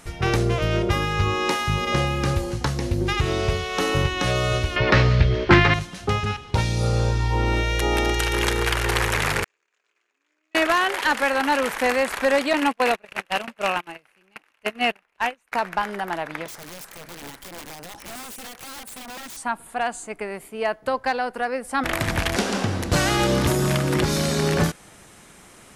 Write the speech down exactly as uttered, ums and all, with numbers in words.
Me van a perdonar ustedes, pero yo no puedo presentar un programa de cine, tener a esta banda maravillosa y este ritmo aquí en el lado, y no decir aquella famosa frase que decía, tócala otra vez, Sam.